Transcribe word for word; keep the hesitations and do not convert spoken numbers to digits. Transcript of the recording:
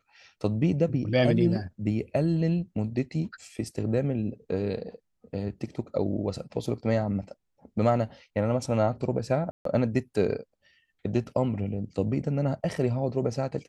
التطبيق ده بيعمل ايه بيقلل بقى؟ بيقلل مدتي في استخدام ال- آه، آه، التيك توك او وسائل التواصل الاجتماعي عامه. بمعنى يعني انا مثلا قعدت ربع ساعه، انا اديت اديت امر للتطبيق ده ان انا اخري هقعد ربع ساعه تلت